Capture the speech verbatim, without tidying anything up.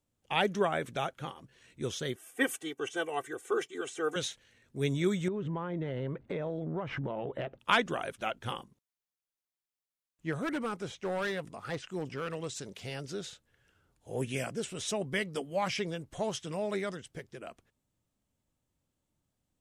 i drive dot com. You'll save fifty percent off your first year service when you use my name, Al Rushmo, at i drive dot com. You heard about the story of the high school journalists in Kansas? Oh, yeah, this was so big the Washington Post and all the others picked it up.